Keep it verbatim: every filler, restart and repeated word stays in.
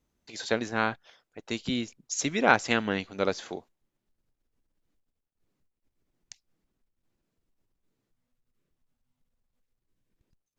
Tem que socializar, vai ter que se virar sem a mãe quando ela se for.